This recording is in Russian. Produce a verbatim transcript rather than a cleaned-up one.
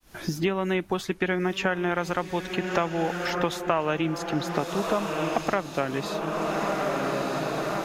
сделанные после первоначальной разработки того, что стало Римским статутом, оправдались.